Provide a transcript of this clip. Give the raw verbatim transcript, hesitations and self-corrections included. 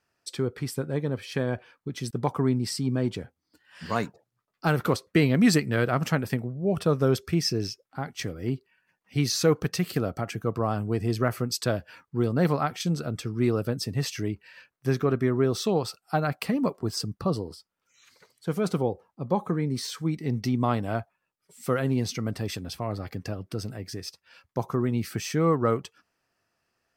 to a piece that they're going to share, which is the Boccherini C major. Right. And of course, being a music nerd, I'm trying to think, what are those pieces actually? He's so particular, Patrick O'Brian, with his reference to real naval actions and to real events in history. There's got to be a real source. And I came up with some puzzles. So first of all, a Boccherini suite in D minor for any instrumentation, as far as I can tell, doesn't exist. Boccherini for sure wrote